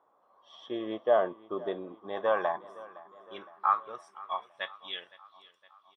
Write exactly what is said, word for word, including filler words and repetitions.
She returned to the Netherlands in August of that year.